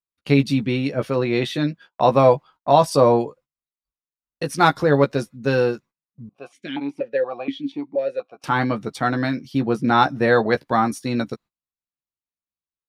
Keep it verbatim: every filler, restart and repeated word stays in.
K G B affiliation, although also it's not clear what the, the, the status of their relationship was at the time of the tournament. He was not there with Bronstein at the